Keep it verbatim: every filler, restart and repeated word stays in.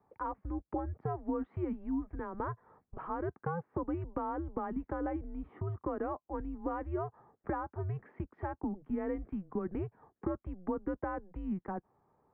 आफ्नो पञ्चवर्षीय योजनामा भारतका सबै बाल बालिकालाई निशुल्क र अनिवार्य प्राथमिक शिक्षाको ग्यारेन्टी गर्ने प्रतिबद्धता दिएका